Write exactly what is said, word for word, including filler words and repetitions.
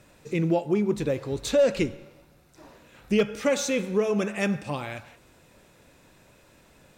in what we would today call Turkey. The oppressive Roman Empire